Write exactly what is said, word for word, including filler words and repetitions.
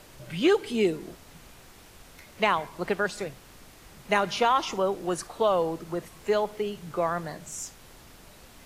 rebuke you. Now, look at verse three. Now Joshua was clothed with filthy garments,